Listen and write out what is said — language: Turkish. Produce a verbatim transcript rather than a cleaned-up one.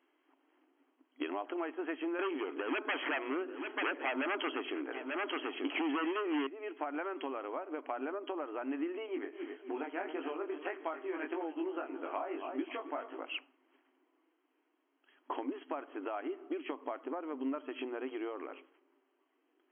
yirmi altı Mayıs'ta seçimlere gidiyor. Devlet başkanlığı ve parlamento seçimleri. Parlamento seçimleri. iki yüz elli üyeli bir parlamentoları var ve parlamentoları zannedildiği gibi buradaki herkes orada bir tek parti yönetimi olduğunu zannediyor. Hayır, birçok parti var. Komünist Partisi dahil birçok parti var ve bunlar seçimlere giriyorlar.